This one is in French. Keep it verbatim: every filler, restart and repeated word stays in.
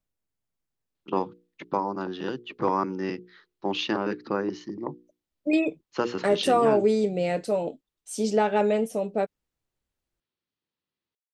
Genre, tu pars en Algérie, tu peux ramener ton chien avec toi ici, non? Oui. Ça, ça serait Attends, génial. oui, mais attends. Si je la ramène sans papier,